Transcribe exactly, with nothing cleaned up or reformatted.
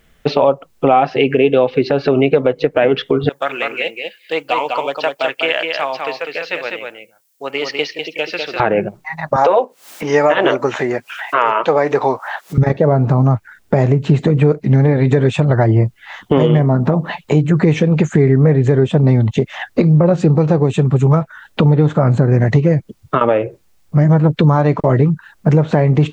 और class A grade officer से उन्हीं के बच्चे प्राइवेट स्कूल से पढ़ लेंगे तो एक गांव का बच्चा पढ़ के अच्छा ऑफिसर कैसे बनेगा, वो देश की स्थिति कैसे सुधारेगा। तो ये बात बिल्कुल सही है। हाँ। तो भाई देखो मैं क्या मानता हूँ ना, पहली चीज तो जो इन्होंने रिजर्वेशन लगाई है भाई मैं मानता हूँ एजुकेशन के फील्ड में रिजर्वेशन नहीं होनी चाहिए। एक बड़ा सिंपल सा क्वेश्चन पूछूंगा तो मुझे उसका आंसर देना, ठीक है? हाँ भाई। भाई मतलब तुम्हारे अकॉर्डिंग मतलब साइंटिस्ट